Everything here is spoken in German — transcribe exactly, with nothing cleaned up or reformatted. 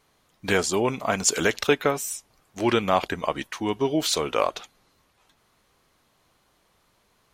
Der Sohn eines Elektrikers wurde nach dem Abitur Berufssoldat.